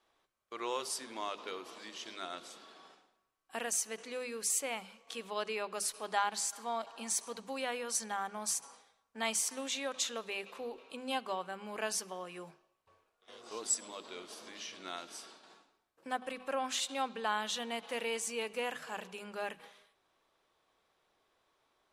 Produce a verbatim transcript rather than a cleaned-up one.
Prosi, Mateo, usliši nas. Razsvetljuj vse, ki vodijo gospodarstvo in spodbujajo znanost, naj služijo človeku in njegovemu razvoju. Prosi, Mateo, usliši nas. Na priprošnjo blažene Terezije Gerhardinger